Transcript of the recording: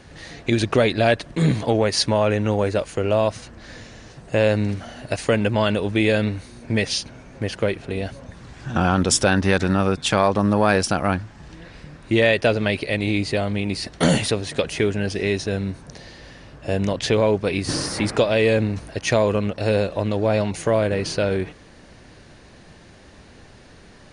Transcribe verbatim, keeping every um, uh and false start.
He was a great lad, always smiling, always up for a laugh. Um, a friend of mine that will be um, missed, missed gratefully, yeah. I understand he had another child on the way, is that right? Yeah, it doesn't make it any easier. I mean, he's he's obviously got children as it is, um, um, not too old, but he's he's got a um, a child on uh, on the way on Friday, so